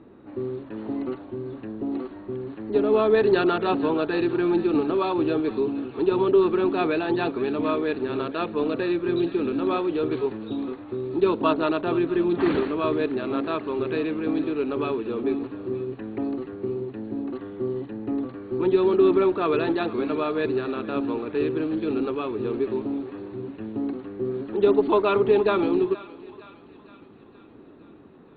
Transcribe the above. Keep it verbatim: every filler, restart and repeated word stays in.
Jona wer nyana da fonga dai prem njuno na babu jambiku njo mondo prem ka bela njang me na wer nyana da fonga dai prem njuno na babu jambiku njo pasana ta prem njuno na wer nyana da fonga dai prem njuno na babu jambiku njo mondo prem ka bela njang me na wer nyana da fonga dai prem njuno na babu jambiku njo ko fogar uten ka me